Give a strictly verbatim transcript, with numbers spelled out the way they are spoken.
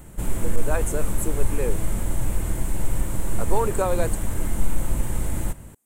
בוודאי צריך תשומת לב. אז בואו נקרא רגע את